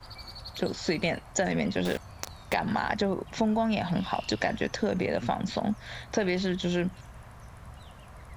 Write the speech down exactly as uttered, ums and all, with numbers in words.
就随便在那边就是干嘛，就风光也很好，就感觉特别的放松，特别是就是